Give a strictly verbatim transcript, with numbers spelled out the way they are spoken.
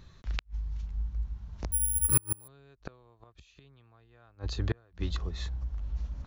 мы это вообще не моя на тебя обиделась